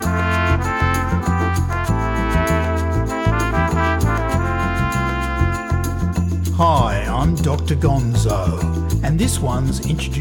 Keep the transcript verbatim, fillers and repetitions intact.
Hi, I'm Doctor Gonzo, and this one's introduced